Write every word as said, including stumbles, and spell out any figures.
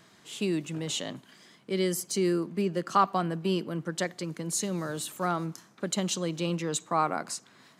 huge mission. It is to be the cop on the beat when protecting consumers from potentially dangerous products.